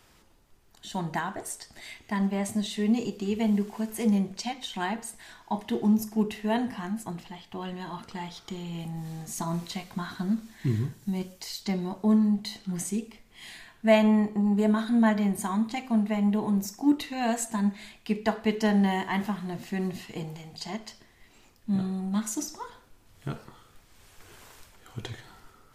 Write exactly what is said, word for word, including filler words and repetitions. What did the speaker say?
schon da bist, dann wäre es eine schöne Idee, wenn du kurz in den Chat schreibst, ob du uns gut hören kannst. Und vielleicht wollen wir auch gleich den Soundcheck machen mhm. mit Stimme und Musik. Wenn wir machen mal den Soundcheck und wenn du uns gut hörst, dann gib doch bitte eine, einfach eine fünf in den Chat. Ja. Machst du es mal? Ja. Heute.